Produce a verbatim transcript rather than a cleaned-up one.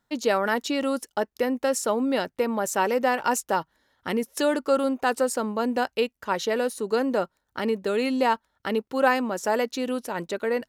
जेवणाची रूच अत्यंत सौम्य ते मसालेदार आसता आनी चड करून ताचो संबंद एक खाशेलो सुगंध आनी दळिल्ल्या आनी पुराय मसाल्याची रूच हांचे कडेन